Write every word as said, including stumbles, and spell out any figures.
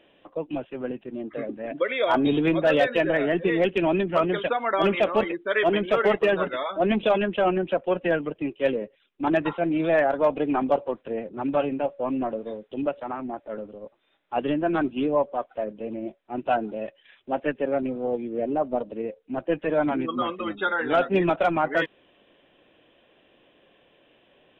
Coke ಮಸಿ ಬೆಳಿತೀನಿ ಅಂತ ಹೇಳಿದೆ. ನಿಲ್ವಿಂದ ಯಾಕೆಂದ್ರೆ ಹೇಳ್ತೀನಿ ಹೇಳ್ತೀನಿ ಒಂದ್ ನಿಮಿಷ ಒಂದ್ ನಿಮಿಷ ಒಂದ್ ನಿಮಿಷ ಪೂರ್ತಿ ಒಂದ್ ನಿಮಿಷ ಪೂರ್ತಿ ಹೇಳ್ಬಿಡ್ತೀನಿ ಒಂದ್ ನಿಮಿಷ ಒಂದ್ ನಿಮಿಷ ಒಂದ್ ನಿಮಿಷ ಪೂರ್ತಿ ಹೇಳ್ಬಿಡ್ತೀನಿ ಕೇಳಿ. ಮೊನ್ನೆ ದಿವಸ ನೀವೇ ಯಾರಿಗೋ ಒಬ್ರಿಗೆ ನಂಬರ್ ಕೊಟ್ರಿ, ನಂಬರ್ ಇಂದ ಫೋನ್ ಮಾಡಿದ್ರು, ತುಂಬಾ ಚೆನ್ನಾಗಿ ಮಾತಾಡಿದ್ರು, ಅದರಿಂದ ನಾನು ಗಿವ್ ಅಪ್ ಆಗ್ತಾ ಇದ್ದೇನೆ ಅಂತ ಅಂದೆ. ಮತ್ತೆ ತಿರ್ಗಾ ನೀವು ಇವೆಲ್ಲ ಬರ್ದ್ರಿ, ಮತ್ತೆ ತಿರ್ಗಾ ನಾನು ಇವತ್ತು ನಿಮ್ಮ ಹತ್ರ ಮಾತಾಡ್